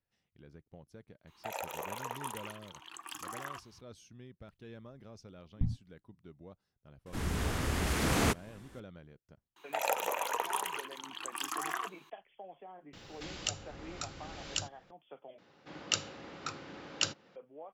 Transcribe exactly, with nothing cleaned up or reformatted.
Et la Z E C Pontiac accepte de donner mille dollars. La balance sera assumée par Cayamant grâce à l'argent issu de la coupe de bois dans la forêt de maire Nicolas Mallette. Ce n'est pas de la municipalité. Ce n'est pas des taxes foncières des citoyens qui vont servir à faire la réparation de ce pont. Le bois